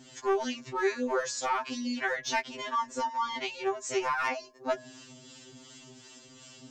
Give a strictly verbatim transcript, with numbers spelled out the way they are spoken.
scrolling through or stalking or checking in on someone and you don't say hi? What?